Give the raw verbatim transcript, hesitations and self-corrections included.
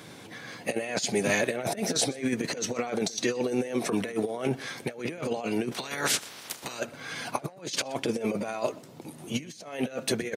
and asked me that. And I think this may be because what I've instilled in them from day one. Now, we do have a lot of new players, but I've always talked to them about, you signed up to be a